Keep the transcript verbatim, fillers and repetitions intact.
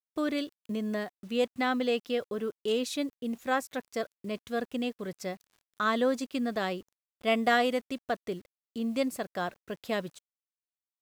നാഗ്പൂരിൽ നിന്ന് വിയറ്റ്നാമിലേക്ക് ഒരു ഏഷ്യൻ ഇൻഫ്രാസ്ട്രക്ചർ നെറ്റ്‌വർക്കിനെക്കുറിച്ച് ആലോചിക്കുന്നതായി രണ്ടായിരത്തിപ്പത്തിൽ ഇന്ത്യൻ സർക്കാർ പ്രഖ്യാപിച്ചു.